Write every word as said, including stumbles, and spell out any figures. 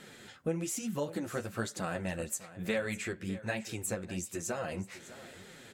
When we see Vulcan for the first time and its very trippy nineteen seventies design,